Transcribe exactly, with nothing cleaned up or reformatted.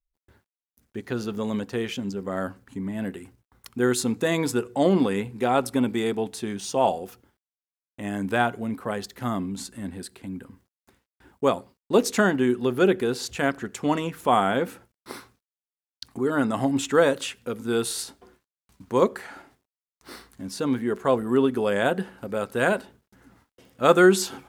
because of the limitations of our humanity. There are some things that only God's going to be able to solve, and that when Christ comes in his kingdom. Well, let's turn to Leviticus chapter twenty-five. We're in the home stretch of this book, and some of you are probably really glad about that. Others